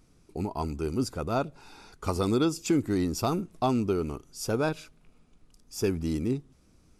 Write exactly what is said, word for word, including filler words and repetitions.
Onu andığımız kadar kazanırız. Çünkü insan andığını sever, sevdiğini